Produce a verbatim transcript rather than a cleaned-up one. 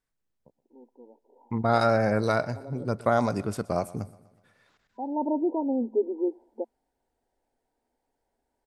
Molto d'accordo. Ma eh, la, Parla la trama di cosa parla? parla praticamente di questo.